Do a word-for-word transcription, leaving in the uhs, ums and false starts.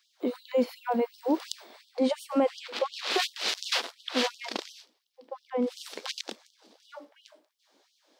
je vais faire avec vous. Déjà, il faut mettre une porte. On va mettre une porte à une porte.